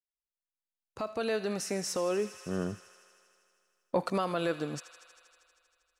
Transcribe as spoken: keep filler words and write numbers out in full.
Pappa levde med sin sorg. Mm. Och mamma levde med...